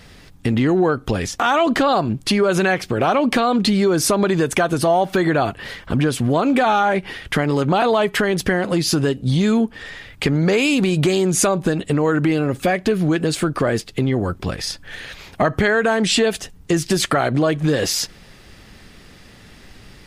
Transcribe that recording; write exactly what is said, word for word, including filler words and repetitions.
into your workplace. I don't come to you as an expert. I don't come to you as somebody that's got this all figured out. I'm just one guy trying to live my life transparently so that you can maybe gain something in order to be an effective witness for Christ in your workplace. Our paradigm shift is described like this.